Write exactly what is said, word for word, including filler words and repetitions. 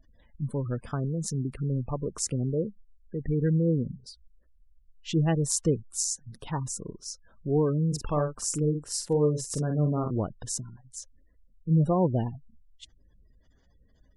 and for her kindness in becoming a public scandal, they paid her millions. She had estates and castles, warrens, parks, lakes, forests, and I know not what besides. And with all that,